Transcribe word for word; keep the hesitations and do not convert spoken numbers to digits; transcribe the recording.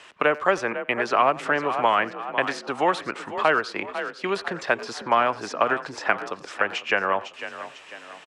But at present, in his odd frame of mind and his divorcement from piracy, he was content to smile his utter contempt of the French general.